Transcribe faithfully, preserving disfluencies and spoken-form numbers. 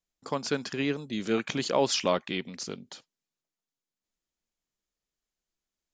konzentrieren, die wirklich ausschlaggebend sind.